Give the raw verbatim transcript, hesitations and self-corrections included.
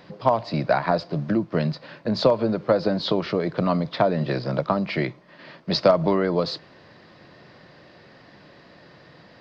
party that has the blueprint in solving the present socio-economic challenges in the country. Mister Abure was